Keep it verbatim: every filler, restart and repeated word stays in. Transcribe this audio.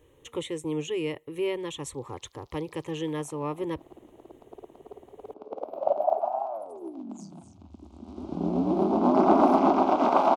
Ciężko się z nim żyje, wie nasza słuchaczka. Pani Katarzyna z Oławy na...